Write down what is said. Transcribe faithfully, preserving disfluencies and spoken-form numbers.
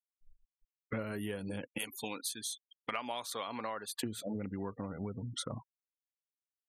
Uh, yeah, and the influences. But I'm also I'm an artist too, so I'm going to be working on it with them. So